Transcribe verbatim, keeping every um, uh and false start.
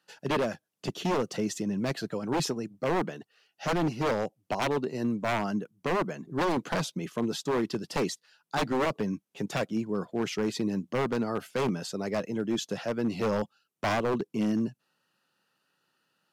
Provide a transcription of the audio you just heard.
I did a tequila tasting in Mexico, and recently bourbon, Heaven Hill Bottled in Bond bourbon. It really impressed me from the story to the taste. I grew up in Kentucky where horse racing and bourbon are famous, and I got introduced to Heaven Hill Bottled in